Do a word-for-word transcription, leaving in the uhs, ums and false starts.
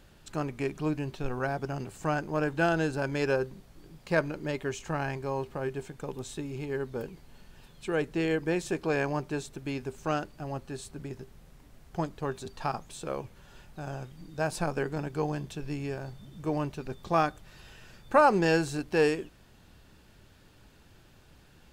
it's going to get glued into the rabbet on the front. What I've done is I made a cabinet maker's triangle. It's probably difficult to see here, but it's right there. Basically, I want this to be the front. I want this to be the point towards the top. So uh, that's how they're going to go into the uh, go into the clock. Problem is that they